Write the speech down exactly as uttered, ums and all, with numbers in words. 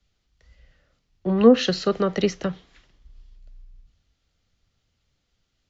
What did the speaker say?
умножь шестьсот на триста